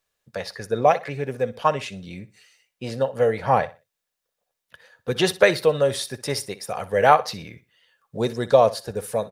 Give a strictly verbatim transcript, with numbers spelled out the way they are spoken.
best, because the likelihood of them punishing you is not very high. But just based on those statistics that I've read out to you with regards to the front